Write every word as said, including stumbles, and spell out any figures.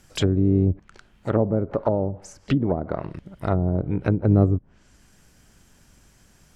czyli Robert O. Speedwagon.